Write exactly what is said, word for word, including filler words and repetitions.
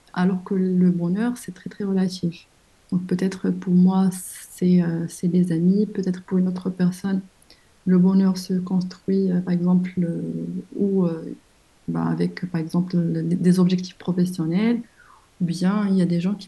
alors que le bonheur, c'est très très relatif. Donc peut-être pour moi, c'est euh, c'est les amis, peut-être pour une autre personne, le bonheur se construit, euh, par exemple, euh, ou euh, bah, avec, par exemple, le- des objectifs professionnels, ou bien il y a des gens qui